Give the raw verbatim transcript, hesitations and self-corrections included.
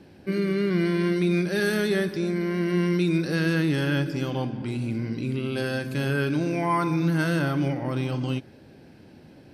من آية من آيات ربهم إلا كانوا عنها معرضين